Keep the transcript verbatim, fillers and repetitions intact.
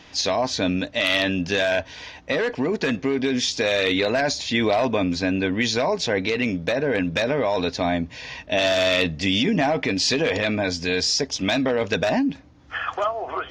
It's awesome. And uh, Eric wrote and produced uh, your last few albums, and the results are getting better and better all the time. Uh, do you now consider him as the sixth member of the band? Well,